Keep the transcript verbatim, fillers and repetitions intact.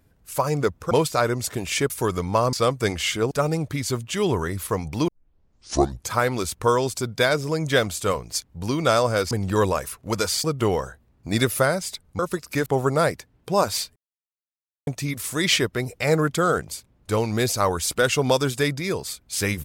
Find the per- most items can ship for the mom something shill stunning piece of jewelry from Blue. From timeless pearls to dazzling gemstones, Blue Nile has in your life with a Slador. Need it fast? Perfect gift overnight. Plus, guaranteed free shipping and returns. Don't miss our special Mother's Day deals. Save